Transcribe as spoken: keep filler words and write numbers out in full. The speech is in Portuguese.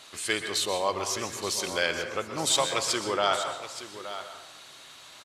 feito a sua obra se não fosse Lélia, pra, não só para segurar